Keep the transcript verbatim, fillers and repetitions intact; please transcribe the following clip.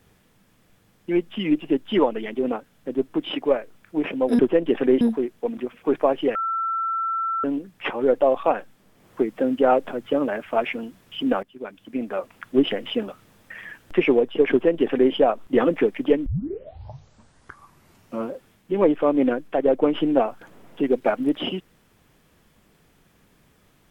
因为基于这些既往的研究呢，那就不奇怪为什么我首先解释了一会，我们就会发现，跟潮热盗汗会增加它将来发生心脑血管疾病的危险性了。这是我首先解释了一下两者之间。呃，另外一方面呢，大家关心的这个百分之七。